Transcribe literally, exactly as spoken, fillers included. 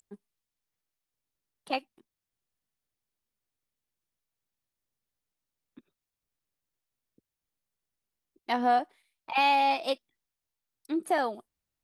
Quer... Aham. É, e- então.